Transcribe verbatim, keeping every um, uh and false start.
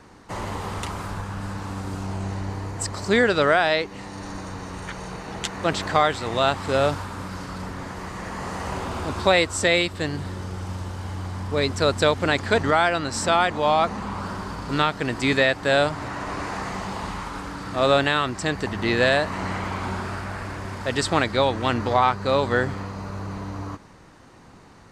It's clear to the right. A bunch of cars to the left though. I'll play it safe and wait until it's open. I could ride on the sidewalk. I'm not going to do that though. Although now I'm tempted to do that. I just want to go one block over.